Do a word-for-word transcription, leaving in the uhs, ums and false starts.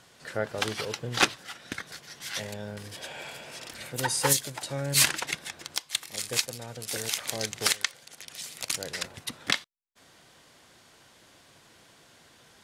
crack all these open, and for the sake of time, I'll get them out of their cardboard right now.